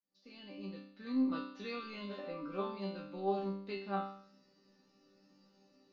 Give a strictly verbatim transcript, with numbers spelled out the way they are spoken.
Wy steane yn 'e pún mei triljende en gromjende boaren pik-ha.